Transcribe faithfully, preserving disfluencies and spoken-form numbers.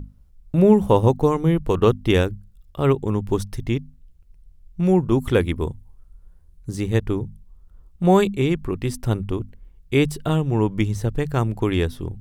মোৰ সহকৰ্মীৰ পদত্যাগ আৰু অনুপস্থিতিত মোৰ দুখ লাগিব যিহেতু মই এই প্ৰতিষ্ঠানটোত এইচ আৰ মুৰব্বী হিচাপে কাম কৰি আছোঁ।